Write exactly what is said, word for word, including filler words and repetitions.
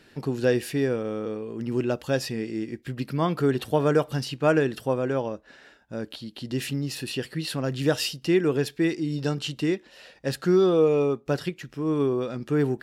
que vous avez fait euh, au niveau de la presse et, et, et publiquement, que les trois valeurs principales, les trois valeurs euh, qui, qui définissent ce circuit sont la diversité, le respect et l'identité. Est-ce que, euh, Patrick, tu peux euh, un peu évoquer